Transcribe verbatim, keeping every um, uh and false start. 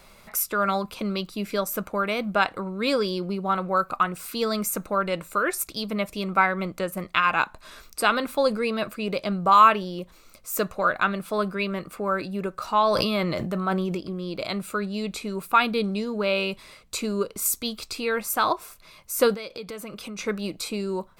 External can make you feel supported, but really we want to work on feeling supported first, even if the environment doesn't add up. So I'm in full agreement for you to embody support. I'm in full agreement for you to call in the money that you need and for you to find a new way to speak to yourself so that it doesn't contribute to